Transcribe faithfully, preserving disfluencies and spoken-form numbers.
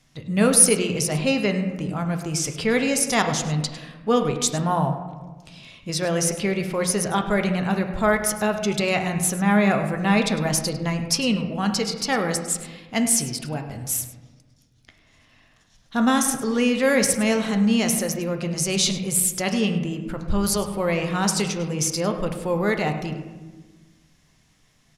No city is a haven. The arm of the security establishment will reach them all. Israeli security forces operating in other parts of Judea and Samaria overnight arrested nineteen wanted terrorists and seized weapons. Hamas leader Ismail Haniyeh says the organization is studying the proposal for a hostage release deal put forward at the